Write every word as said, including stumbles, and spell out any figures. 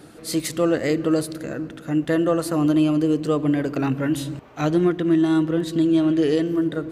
Six dollar eight dollars ten டாலர்ஸை வந்து நீங்கள் வந்து வித்ட்ரா பண்ணி எடுக்கலாம் ஃப்ரெண்ட்ஸ். அது மட்டும் இல்லாமல் ஃப்ரெண்ட்ஸ் நீங்கள் வந்து ஏர்ன் பண்ணுற